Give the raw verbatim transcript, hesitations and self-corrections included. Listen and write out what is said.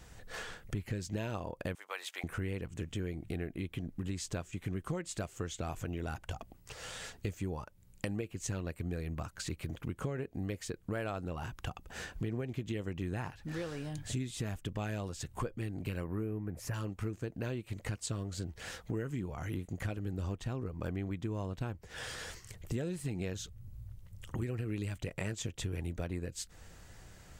because now everybody's being creative. They're doing, you know, you can release stuff, you can record stuff first off on your laptop if you want, and make it sound like a million bucks. You can record it and mix it right on the laptop. I mean, when could you ever do that? Really, yeah. So you used to have to buy all this equipment and get a room and soundproof it. Now you can cut songs and wherever you are, you can cut them in the hotel room. I mean, we do all the time. The other thing is, we don't really have to answer to anybody that's